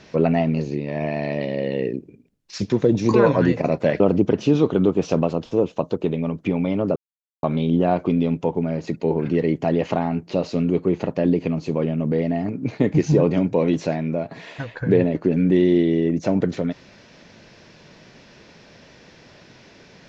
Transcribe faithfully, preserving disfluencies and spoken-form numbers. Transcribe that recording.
Quella Nemesi. È... Se tu fai Come judo o di mai? karate, l'ordine preciso credo che sia basato dal fatto che vengono più o meno dalla famiglia, quindi è un po' come si può dire Italia e Francia, sono due quei fratelli che non si vogliono bene, che si odiano un po' a vicenda. Ok. Bene, quindi diciamo principalmente